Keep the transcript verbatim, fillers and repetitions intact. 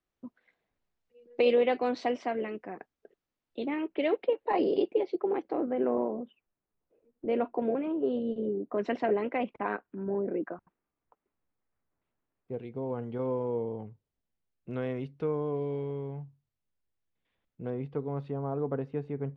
pero era con salsa blanca. Eran, creo que espagueti, así como estos de los, de los comunes y con salsa blanca está muy rico. Qué rico, weón. Yo no he visto, no he visto cómo se llama algo parecido así con